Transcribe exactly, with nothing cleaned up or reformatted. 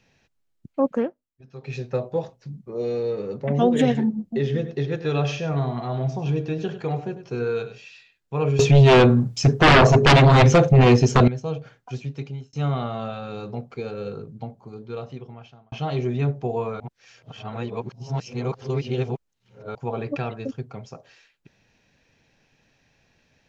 Ok. Je vais toquer chez ta porte. Euh, On va bonjour, et je ouvrir. vais, et je vais, et je vais te lâcher un, un mensonge. Je vais te dire qu'en fait, euh, voilà, je suis, euh, c'est pas, c'est pas les mots exacts, mais c'est ça le message. Je suis technicien euh, donc, euh, donc euh, de la fibre machin, machin, et je viens pour euh, machin, ouais, il va- euh, pour les câbles, des trucs comme ça.